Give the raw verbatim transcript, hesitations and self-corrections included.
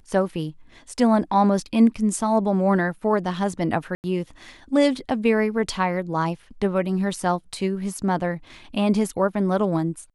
Sophie, still an almost inconsolable mourner for the husband of her youth, lived a very retired life, devoting herself to his mother and his orphan little ones.